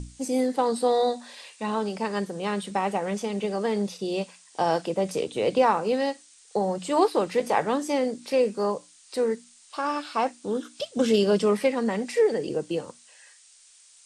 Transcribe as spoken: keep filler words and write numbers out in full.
心放松，然后你看看怎么样去把甲状腺这个问题，呃，给它解决掉。因为我据我所知，甲状腺这个就是它还不并不是一个就是非常难治的一个病。